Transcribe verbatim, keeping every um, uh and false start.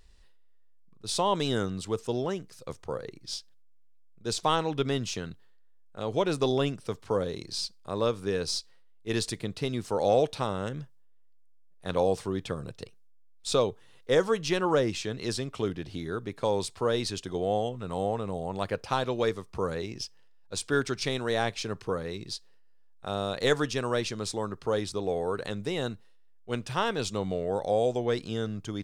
The psalm ends with the length of praise. This final dimension, uh, what is the length of praise? I love this. It is to continue for all time and all through eternity. So every generation is included here because praise is to go on and on and on, like a tidal wave of praise, a spiritual chain reaction of praise. Uh, every generation must learn to praise the Lord. And then, when time is no more, all the way into